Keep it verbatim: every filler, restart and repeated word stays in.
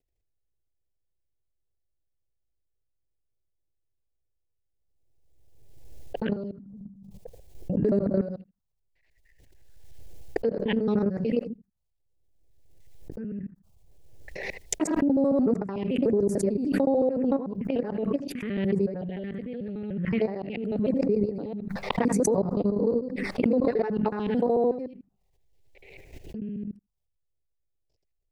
tự ăn ngon cái gì trong một vài cái đồ giấy khô ngon hay là một cái trà gì đó là hay là em không biết cái gì đó là số cái mua cái bàn bàn khô